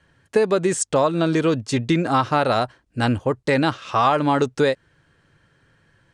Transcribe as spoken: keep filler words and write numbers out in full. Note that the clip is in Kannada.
ರಸ್ತೆ ಬದಿ ಸ್ಟಾಲ್ನಲ್ಲಿರೋ ಜಿಡ್ಡಿನ್ ಆಹಾರ ನನ್ ಹೊಟ್ಟೆನ ಹಾಳ್ ಮಾಡುತ್ವೆ.